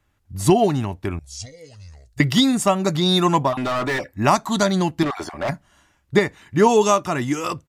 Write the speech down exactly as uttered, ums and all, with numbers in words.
象に乗ってるんです。で、銀さんが銀色のバンダナでラクダに乗ってるんですよね。で、両側からゆっ